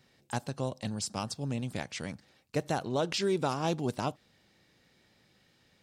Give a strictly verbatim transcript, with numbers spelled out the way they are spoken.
ethical, and responsible manufacturing. Get that luxury vibe without...